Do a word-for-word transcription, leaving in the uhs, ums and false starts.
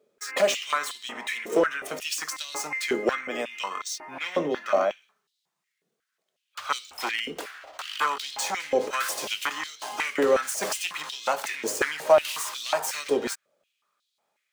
Cash prize will be between four hundred fifty-six thousand dollars to one million dollars. No one will die. Hopefully. There will be two more parts to the video. There will be around sixty people left in the semi-finals. The lights out will be